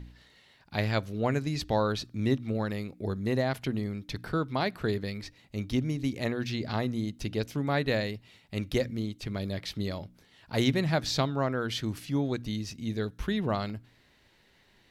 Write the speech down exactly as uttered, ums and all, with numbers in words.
I have one of these bars mid-morning or mid-afternoon to curb my cravings and give me the energy I need to get through my day and get me to my next meal. I even have some runners who fuel with these either pre-run